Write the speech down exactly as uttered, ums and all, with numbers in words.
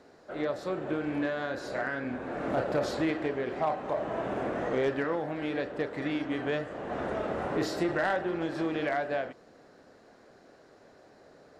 يصد الناس عن التصديق بالحق ويدعوهم إلى التكذيب به استبعاد نزول العذاب.